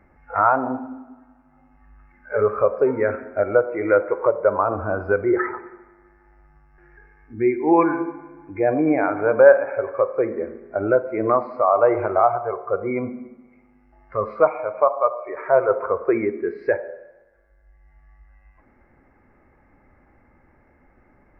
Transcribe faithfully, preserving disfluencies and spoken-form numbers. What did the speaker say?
عن الخطية التي لا تقدم عنها ذبيحة. بيقول جميع ذبائح الخطية التي نص عليها العهد القديم تصح فقط في حالة خطية السهو.